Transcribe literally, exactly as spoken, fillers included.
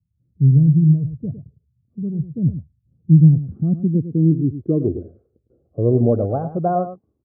We want to be more fit, a little thinner. We want to conquer the things we struggle with. A little more to laugh about,